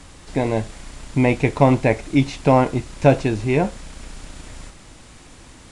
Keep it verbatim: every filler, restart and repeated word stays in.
It's gonna make a contact each time it touches here.